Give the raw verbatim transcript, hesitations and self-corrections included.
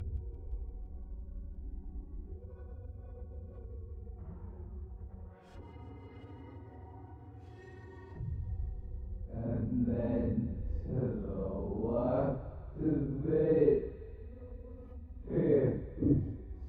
And then to the left of it,